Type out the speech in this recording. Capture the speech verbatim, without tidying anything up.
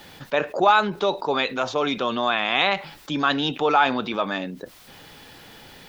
per quanto, come da solito Noè, ti manipola emotivamente.